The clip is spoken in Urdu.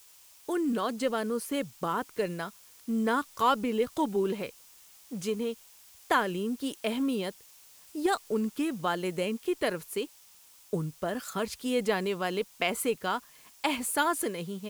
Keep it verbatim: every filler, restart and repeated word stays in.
ان نوجوانوں سے بات کرنا ناقابل قبول ہے جنہیں تعلیم کی اہمیت یا ان کے والدین کی طرف سے ان پر خرچ کیے جانے والے پیسے کا احساس نہیں ہے۔